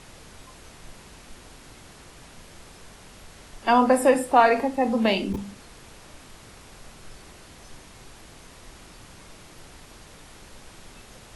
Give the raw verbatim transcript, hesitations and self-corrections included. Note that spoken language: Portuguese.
É uma pessoa histórica que é do bem.